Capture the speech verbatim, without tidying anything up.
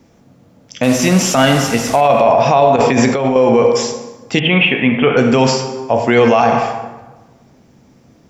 And since science is all about how the physical world works, teaching should include a dose of real life.